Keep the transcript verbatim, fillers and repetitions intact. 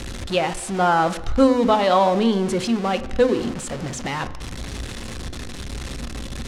Yes, love, poo by all means if you like pooing, said Miss Mapp.